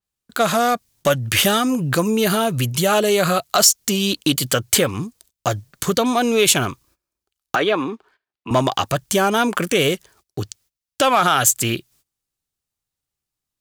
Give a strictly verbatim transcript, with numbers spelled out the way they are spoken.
कः पद्भ्यां गम्यः विद्यालयः अस्ति इति तथ्यम् अद्भुतम् अन्वेषणम्। अयं मम अपत्यानां कृते उत्तमः अस्ति।